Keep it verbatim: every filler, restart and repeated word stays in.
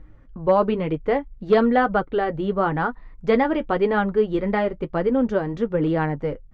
Bobby நடித்த யம்லா பக்லா தீவானா ஜனவரி பதினான்கு, இரண்டாயிரத்து பதினொன்று அன்று வெளியானது.